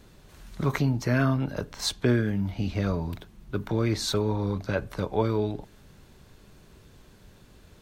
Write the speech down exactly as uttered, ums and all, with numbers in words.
Looking down at the spoon he held, the boy saw that the oil